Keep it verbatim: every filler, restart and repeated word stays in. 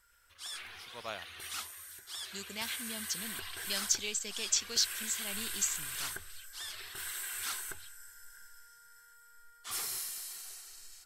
죽어봐야. 누구나 한 명쯤은 명치를 세게 치고 싶은 사람이 있습니다.